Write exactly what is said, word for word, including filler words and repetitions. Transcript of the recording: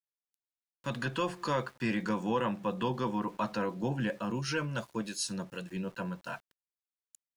Подготовка к переговорам по договору о торговле оружием находится на продвинутом этапе.